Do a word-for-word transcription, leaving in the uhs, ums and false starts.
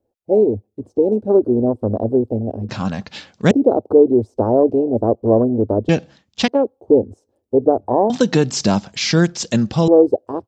Hey, it's Danny Pellegrino from Everything Iconic. Ready to upgrade your style game without blowing your budget? Check out Quince. They've got all the good stuff, shirts and polos,